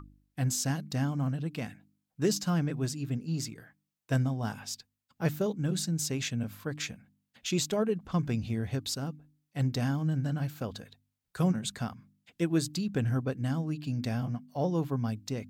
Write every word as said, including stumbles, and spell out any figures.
and sat down on it again. This time it was even easier than the last. I felt no sensation of friction. She started pumping here, hips up and down, and then I felt it. Connor's cum. It was deep in her but now leaking down all over my dick